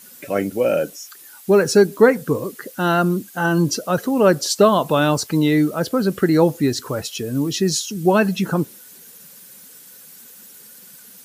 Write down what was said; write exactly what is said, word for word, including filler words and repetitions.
kind words. Well, it's a great book, um, and I thought I'd start by asking you, I suppose, a pretty obvious question, which is, why did you come